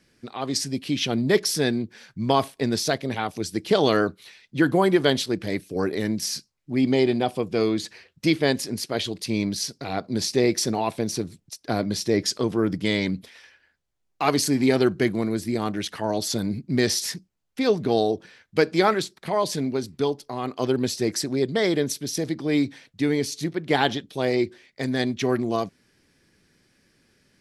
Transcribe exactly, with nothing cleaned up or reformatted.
And obviously the Keyshawn Nixon muff in the second half was the killer. You're going to eventually pay for it. And we made enough of those defense and special teams uh, mistakes and offensive uh, mistakes over the game. Obviously, the other big one was the Anders Carlson missed field goal, but the Anders Carlson was built on other mistakes that we had made, and specifically doing a stupid gadget play, and then Jordan Love